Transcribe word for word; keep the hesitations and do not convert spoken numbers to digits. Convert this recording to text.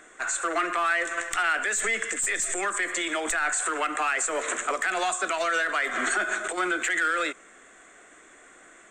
For one pie. Uh, this week, it's, it's four fifty, no tax for one pie. So I kind of lost a dollar there by pulling the trigger early.